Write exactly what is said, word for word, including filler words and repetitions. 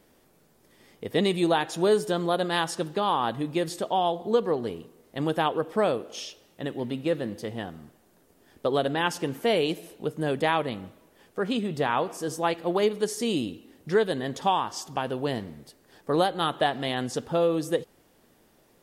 If any of you lacks wisdom, let him ask of God, who gives to all liberally and without reproach, and it will be given to him. But let him ask in faith with no doubting. For he who doubts is like a wave of the sea, driven and tossed by the wind. For let not that man suppose that